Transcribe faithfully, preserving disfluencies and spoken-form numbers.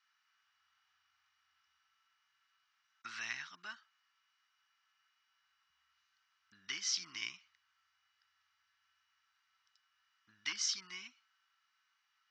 Verbe dessiner, dessiner.